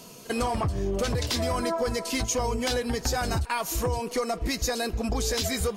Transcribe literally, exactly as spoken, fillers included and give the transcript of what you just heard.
noma twende kilioni kwenye kichwa unywele nimechana afro nkiona picha na nikumbusha nzizo